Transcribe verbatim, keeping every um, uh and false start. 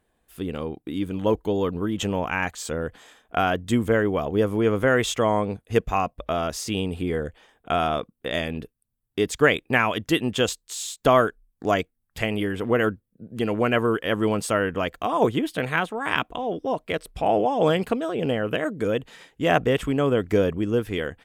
you know, even local and regional acts are uh, do very well. We have we have a very strong hip hop uh, scene here, uh, and it's great. Now, it didn't just start like ten years, whatever. You know, whenever everyone started like, oh, Houston has rap. Oh, look, it's Paul Wall and Chamillionaire. They're good. Yeah, bitch, we know they're good. We live here.